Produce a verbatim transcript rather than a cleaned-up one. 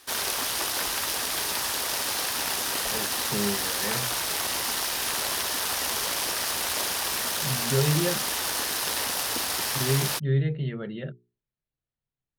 Este, a ver. Yo diría, yo, dir- yo diría que llevaría